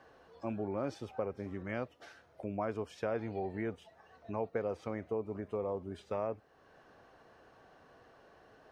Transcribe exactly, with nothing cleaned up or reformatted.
ambulâncias para atendimento, com mais oficiais envolvidos na operação em todo o litoral do estado.